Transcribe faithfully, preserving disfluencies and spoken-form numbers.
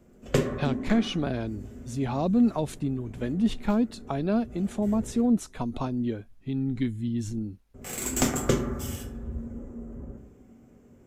Herr Cashman, Sie haben auf die Notwendigkeit einer Informationskampagne hingewiesen.